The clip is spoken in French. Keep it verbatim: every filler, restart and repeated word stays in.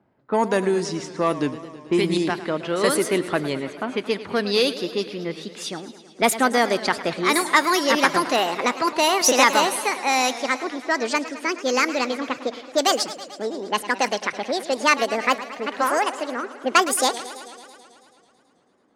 Scandaleuse histoire de Penny Parker Jones. Ça, c'était le premier, n'est-ce pas? C'était le premier qui était une fiction. La splendeur des Charteris. Ah non, avant il y a ah, eu pardon. La Panthère. La Panthère, c'est la Besse, euh, qui raconte l'histoire de Jeanne Toussaint, qui est l'âme de la maison Cartier, qui est belge. Oui, la splendeur des Charteris, le diable de Radcliffe, absolument. Le bal du siècle.